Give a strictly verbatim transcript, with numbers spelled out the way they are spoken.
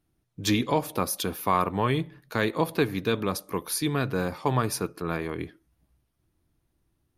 Ĝi oftas ĉe farmoj kaj ofte videblas proksime de homaj setlejoj.